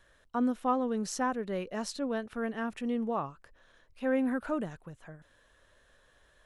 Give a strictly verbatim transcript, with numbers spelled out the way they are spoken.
On the following Saturday, Esther went for an afternoon walk, carrying her Kodak with her.